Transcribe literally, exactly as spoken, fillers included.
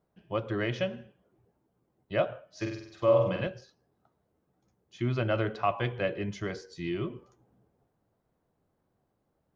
What duration? Yep, six to twelve minutes. Choose another topic that interests you.